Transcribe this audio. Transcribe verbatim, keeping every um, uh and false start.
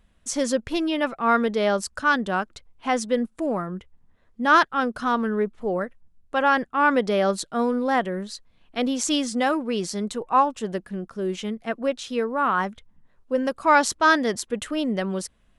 His opinion of Armadale's conduct has been formed, not on common report, but on Armadale's own letters, and he sees no reason to alter the conclusion at which he arrived when the correspondence between them was